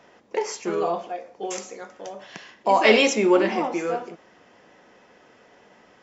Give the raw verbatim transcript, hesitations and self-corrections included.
a lot of like old Singapore it's like a lot of stuff